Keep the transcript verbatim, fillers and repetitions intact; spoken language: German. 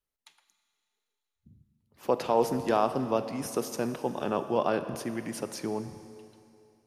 Vor tausend Jahren war dies das Zentrum einer uralten Zivilisation.